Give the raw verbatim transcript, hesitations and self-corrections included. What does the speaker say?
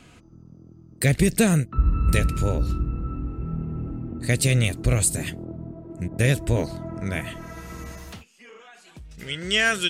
Капитан Дэдпул. Хотя нет, просто Дэдпул, да. Меня за...